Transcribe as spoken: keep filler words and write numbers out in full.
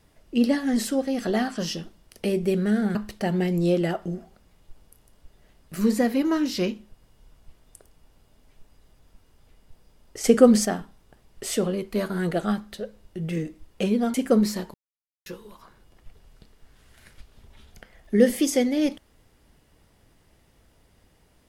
Il a un sourire large et des mains aptes à manier la houe. Vous avez mangé? C'est comme ça, sur les terrains grattes du Hénan, c'est comme ça qu'on fait toujours. Le fils aîné